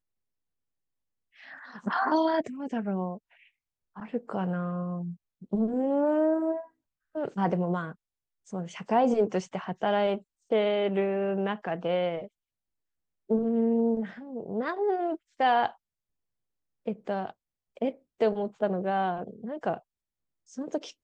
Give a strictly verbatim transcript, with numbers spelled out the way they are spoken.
ああ、どうだろう。あるかな。うーん。まあでもまあ、そう、社会人として働いてる中で、うーん、なんなんか、えっと、えって思ったのが、なんか、その時